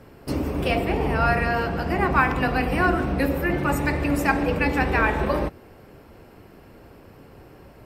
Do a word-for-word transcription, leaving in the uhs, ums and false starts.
cafe है और अगर आप आर्ट लवर हैं और डिफरेंट पर्सपेक्टिव से आप देखना चाहते हैं आर्ट को,